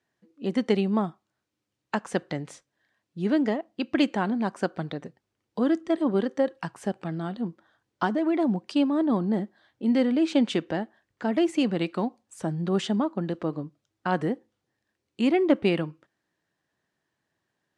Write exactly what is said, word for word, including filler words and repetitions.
எது தெரியுமா? அக்செப்டன்ஸ். இவங்க இப்படித்தானே அக்செப்ட் பண்றது. ஒருத்தரை ஒருத்தர் அக்செப்ட் பண்ணாலும் அதை விட முக்கியமான ஒன்று இந்த ரிலேஷன்ஷிப்பை கடைசி வரைக்கும் சந்தோஷமா கொண்டு போகும். அது இரண்டு பேரும்